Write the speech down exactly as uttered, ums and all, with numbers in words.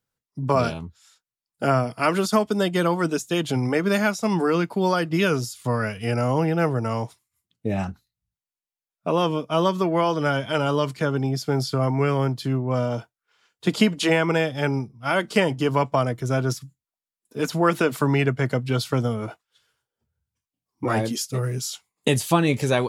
But yeah. uh, I'm just hoping they get over the stage and maybe they have some really cool ideas for it. You know, you never know. Yeah. I love I love the world and I and I love Kevin Eastman, so I'm willing to uh, to keep jamming it, and I can't give up on it because I just it's worth it for me to pick up just for the Mikey right. stories. It's funny because I